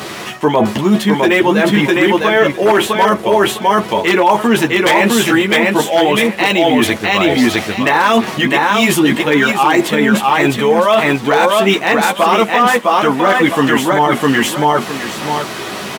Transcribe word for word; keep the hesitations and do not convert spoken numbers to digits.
From a Bluetooth-enabled M P three player or smartphone, or smartphone, it offers advanced streaming from almost any music device. Now you can easily play your iTunes, Pandora, and Rhapsody and Spotify directly from your smartphone.